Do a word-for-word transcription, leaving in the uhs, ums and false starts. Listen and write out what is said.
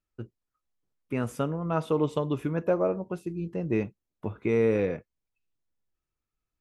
Pensando na solução do filme, até agora eu não consegui entender. Porque